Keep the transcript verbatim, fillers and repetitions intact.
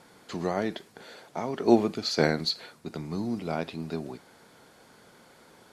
to ride out over the sands with the moon lighting the way.